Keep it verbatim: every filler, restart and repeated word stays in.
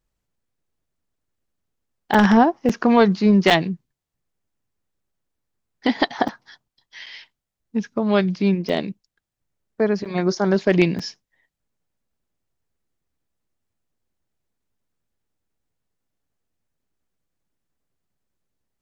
Ajá, es como el yin yang. Es como el yin yang. Pero sí me gustan los felinos.